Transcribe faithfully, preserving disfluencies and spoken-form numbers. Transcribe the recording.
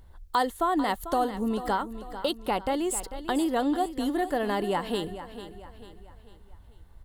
Alpha naphthol भूमिका एक catalyst आणि रंग तीव्र करणारी आहे.